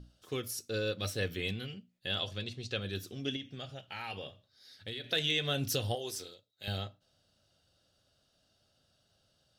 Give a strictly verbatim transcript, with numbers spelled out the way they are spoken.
kurz äh, was erwähnen, ja, auch wenn ich mich damit jetzt unbeliebt mache, aber ich habe da hier jemanden zu Hause, ja.